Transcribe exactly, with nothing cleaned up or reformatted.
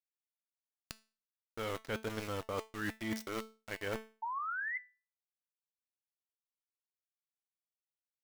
So cut them into about three pieces, I guess.